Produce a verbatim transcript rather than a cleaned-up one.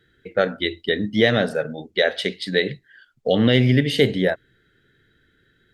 tekrar gelin diyemezler. Bu gerçekçi değil. Onunla ilgili bir şey diyemem.